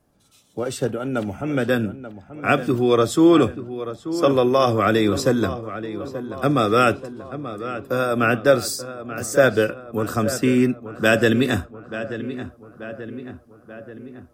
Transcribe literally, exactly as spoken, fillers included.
وأشهد أن محمدا عبده ورسوله صلى الله عليه وسلم. أما بعد، فمع الدرس السابع والخمسين بعد المئة